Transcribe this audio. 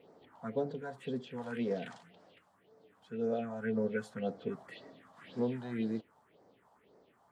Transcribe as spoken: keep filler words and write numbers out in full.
Ma quante carceri ci volaria se dovevamo ridurre sto a tutti? Non dividi.